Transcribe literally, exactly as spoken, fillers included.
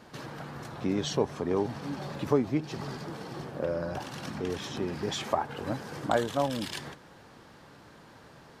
que sofreu, que foi vítima é, desse, desse fato, né? Mas não...